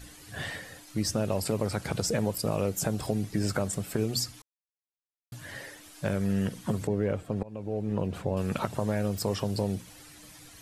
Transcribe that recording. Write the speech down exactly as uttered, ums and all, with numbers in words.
wie Snyder auch selber gesagt hat, das emotionale Zentrum dieses ganzen Films. Ähm, und wo wir von Wonder Woman und von Aquaman und so schon so ein